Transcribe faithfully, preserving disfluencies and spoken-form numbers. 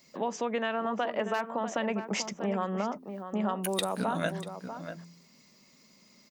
Volkswagen Arena'da Ezel konserine gitmiştik Nihan'la. Nihan, Buğra, ben.